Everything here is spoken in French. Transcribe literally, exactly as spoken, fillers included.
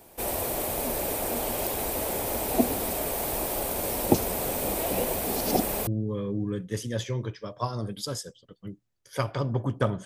Ou, euh, ou la destination que tu vas prendre, en fait, tout ça, ça, ça peut faire perdre beaucoup de temps. En fait.